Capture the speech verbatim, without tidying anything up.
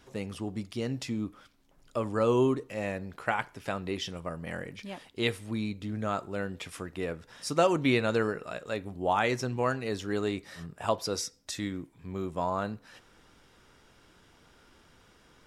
things will begin to erode and crack the foundation of our marriage yep. if we do not learn to forgive. So that would be another, like, why it's important is really helps us to move on.